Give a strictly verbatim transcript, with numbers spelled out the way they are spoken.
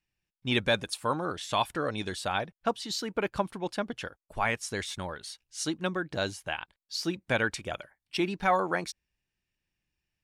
Need a bed that's firmer or softer on either side? Helps you sleep at a comfortable temperature. Quiets their snores. Sleep Number does that. Sleep better together. J D Power ranks